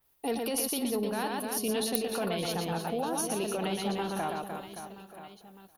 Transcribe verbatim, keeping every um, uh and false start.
El que és fill d'un gat, si no se li coneix amb la cua, se li coneix amb el cap.